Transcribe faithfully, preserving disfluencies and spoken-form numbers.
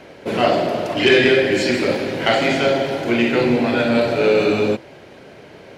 بداية بصفة حثيثة واللي كونه معناها